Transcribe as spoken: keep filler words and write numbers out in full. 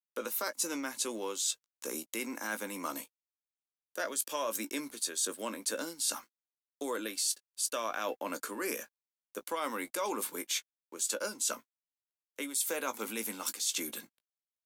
But the fact of the matter was that he didn't have any money. That was part of the impetus of wanting to earn some, or at least start out on a career, the primary goal of which was to earn some. He was fed up of living like a student.